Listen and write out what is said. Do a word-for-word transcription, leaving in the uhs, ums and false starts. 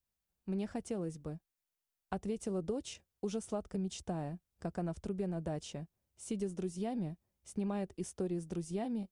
«Мне хотелось бы», — ответила дочь, уже сладко мечтая, как она в трубе на даче, сидя с друзьями, снимает истории с друзьями